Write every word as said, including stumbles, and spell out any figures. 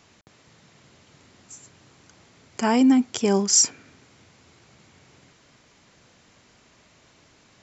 тайна келлс